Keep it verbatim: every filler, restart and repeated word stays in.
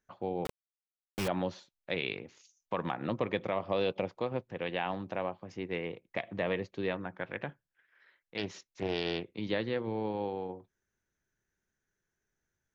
trabajo, digamos, eh, formal, ¿no? Porque he trabajado de otras cosas, pero ya un trabajo así de, ca- de haber estudiado una carrera. Este, y ya llevo